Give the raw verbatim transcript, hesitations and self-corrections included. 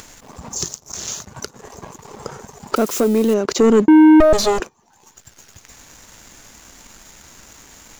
как фамилия актера дозор?